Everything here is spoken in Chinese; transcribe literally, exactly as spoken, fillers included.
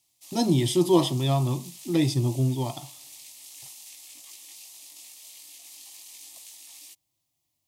那你是做什么样的类型的工作呀？